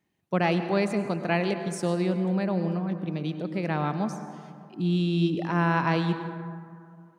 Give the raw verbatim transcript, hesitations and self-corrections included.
Por ahí puedes encontrar el episodio número uno, el primerito que grabamos, y ah, ahí